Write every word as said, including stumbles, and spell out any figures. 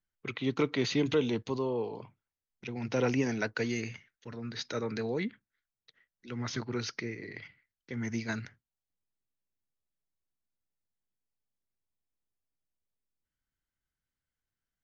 porque yo creo que siempre le puedo preguntar a alguien en la calle por dónde está, dónde voy. Lo más seguro es que, que me digan.